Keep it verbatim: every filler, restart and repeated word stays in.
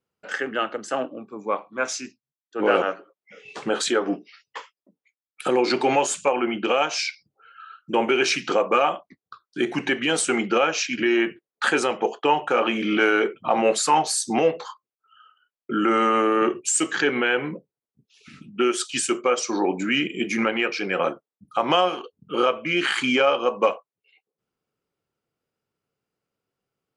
Très bien, comme ça, on, on peut voir. Merci. Voilà. Merci à vous. Alors, je commence par le Midrash dans Bereshit Rabbah. Écoutez bien ce Midrash, il est très important car il, à mon sens, montre le secret même de ce qui se passe aujourd'hui et d'une manière générale. Amar Rabbi Chia Rabbah.